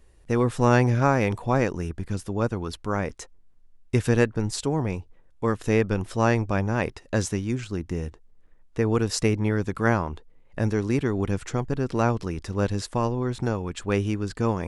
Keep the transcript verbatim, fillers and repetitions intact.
They were flying high and quietly because the weather was bright. If it had been stormy, or if they had been flying by night, as they usually did, they would have stayed nearer the ground, and their leader would have trumpeted loudly to let his followers know which way he was going.